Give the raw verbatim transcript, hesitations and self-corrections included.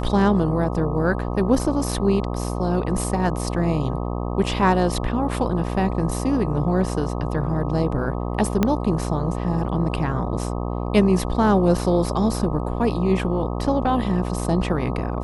plowmen were at their work, they whistled a sweet, slow, and sad strain, which had as powerful an effect in soothing the horses at their hard labor as the milking songs had on the cows. And these plow whistles also were quite usual till about half a century ago.